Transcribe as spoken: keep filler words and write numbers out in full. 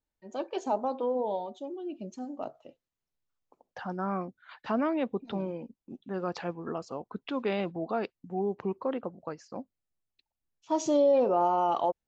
짧게 잡아도 충분히 괜찮은 것 같아. 다낭, 다낭에 응. 보통 내가 잘 몰라서 그쪽에 뭐가, 뭐 볼거리가 뭐가 있어? 사실 막